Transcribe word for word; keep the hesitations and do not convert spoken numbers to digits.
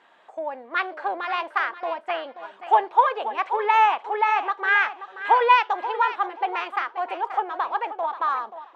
คุณมันคือแมลงสาบตัวจริงคุณพูดอย่างเงี้ยทุเรศทุเรศมากๆทุเรศตรงที่ว่าพอมันเป็นแมลงสาบตัวจริงแล้วคุณมาบอกว่าเป็นตัวปลอม